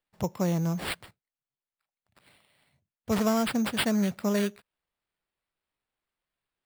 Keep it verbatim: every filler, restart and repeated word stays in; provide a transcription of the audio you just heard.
spokojenost. Pozvala jsem si sem několik